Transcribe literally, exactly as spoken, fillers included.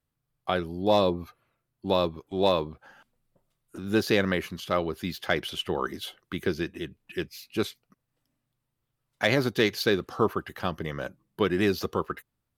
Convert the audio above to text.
I love, love, love this animation style with these types of stories because it, it it's just, I hesitate to say the perfect accompaniment, but it is the perfect